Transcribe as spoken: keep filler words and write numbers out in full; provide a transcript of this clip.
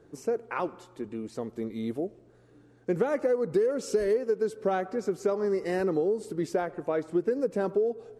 set out to do something evil. In fact, I would dare say that this practice of selling the animals to be sacrificed within the temple